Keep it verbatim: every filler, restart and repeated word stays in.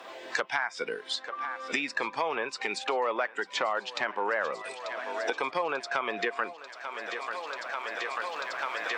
Capacitors. These components can store electric charge temporarily. The components come in different